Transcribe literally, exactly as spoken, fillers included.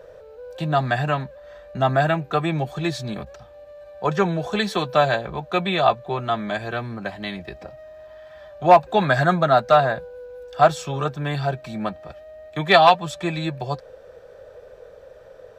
कि ना महरम ना महरम कभी मुखलिस नहीं होता, और जो मुखलिस होता है वो कभी आपको ना महरम रहने नहीं देता। वो आपको महरम बनाता है हर सूरत में, हर कीमत पर, क्योंकि आप उसके लिए बहुत